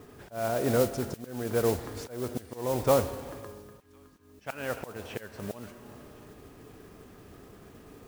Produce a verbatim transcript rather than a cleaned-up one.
Uh, you know, it's, it's a memory that'll stay with me for a long time. Shannon Airport has shared some wonderful